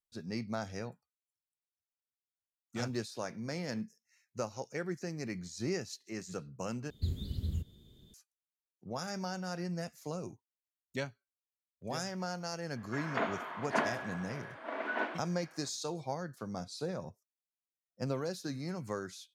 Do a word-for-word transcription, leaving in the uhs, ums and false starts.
that need my help. Yeah. I'm just like, man, the whole, everything that exists is abundant. Why am I not in that flow? Yeah. Why yeah. am I not in agreement with what's happening there? I make this so hard for myself, and the rest of the universe